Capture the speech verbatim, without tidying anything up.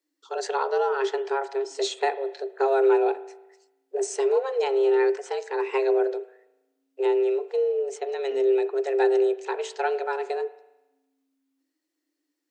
خالص العضلة عشان تعرف تعمل استشفاء وتتطور مع الوقت. بس عموما يعني أنا كنت أسألك على حاجة برضه، يعني ممكن سيبنا من المجهود البدني، بتلعبي شطرنج بقى على كده؟